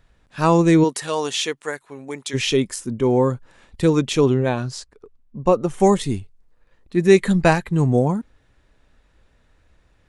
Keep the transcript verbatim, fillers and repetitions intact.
How they will tell the shipwreck when winter shakes the door, till the children ask, "But the forty, did they come back no more?"